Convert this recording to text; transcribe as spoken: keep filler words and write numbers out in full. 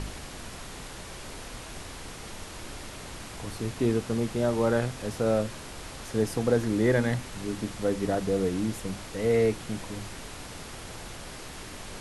Com certeza, também tem agora essa seleção brasileira, né? Ver o que que vai virar dela aí, sem técnico.